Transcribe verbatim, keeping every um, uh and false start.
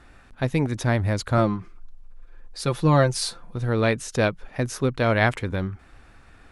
I think the time has come." So Florence, with her light step, had slipped out after them.